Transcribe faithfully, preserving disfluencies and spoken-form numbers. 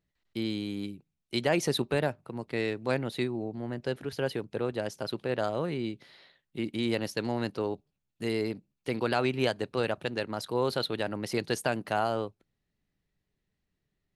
y, y ya, y se supera, como que, bueno, sí, hubo un momento de frustración, pero ya está superado y, y, y en este momento eh, tengo la habilidad de poder aprender más cosas o ya no me siento estancado.